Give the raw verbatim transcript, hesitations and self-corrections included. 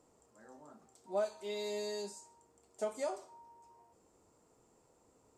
Layer one. What is Tokyo?